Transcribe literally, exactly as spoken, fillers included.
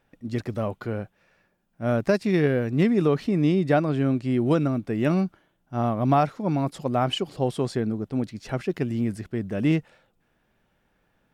jirkadauk. Tachi Nevi Lohini, Janajungi, Wonang the Young, Amarhu among Lamshuk, also say no to much chapshik lingi zikpe dali.